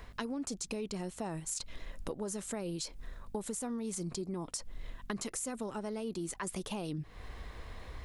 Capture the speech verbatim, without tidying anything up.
I wanted to go to her first, but was afraid, or for some reason did not, and took several other ladies as they came.